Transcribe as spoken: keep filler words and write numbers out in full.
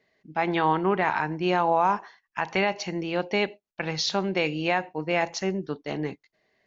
Baino onura handiagoa ateratzen diote presondegia kudeatzen dutenek.